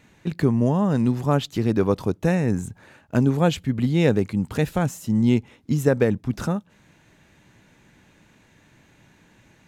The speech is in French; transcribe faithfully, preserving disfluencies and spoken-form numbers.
quelques mois, un ouvrage tiré de votre thèse, un ouvrage publié avec une préface signée Isabelle Poutrin,